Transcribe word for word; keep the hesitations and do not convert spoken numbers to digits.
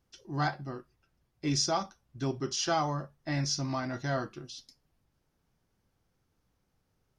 Ratbert, Asoc, Dilbert Shower, and some minor characters.